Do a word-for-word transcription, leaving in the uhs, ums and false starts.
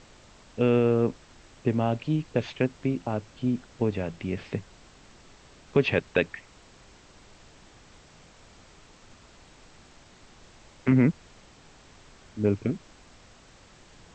अ, दिमागी कसरत भी आपकी हो जाती है इससे, कुछ हद तक। हुँ, हुँ। बिल्कुल।